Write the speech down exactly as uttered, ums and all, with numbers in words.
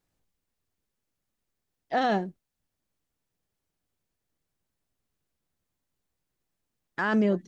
Ah, ah, meu